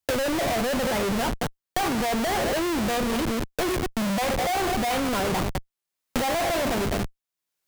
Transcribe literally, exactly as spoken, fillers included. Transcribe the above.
और बताइएगा weather in Delhi is better than Noida. गलत है कविता,